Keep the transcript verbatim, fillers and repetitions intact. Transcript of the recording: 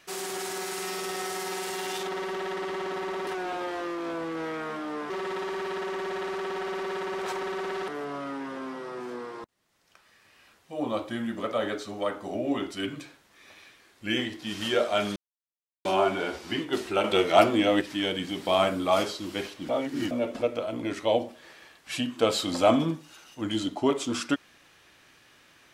So, nachdem die Bretter jetzt soweit geholt sind, lege ich die hier an meine Winkelplatte ran. Hier habe ich die ja diese beiden Leisten rechten Balken an der Platte angeschraubt, schiebe das zusammen und diese kurzen Stücke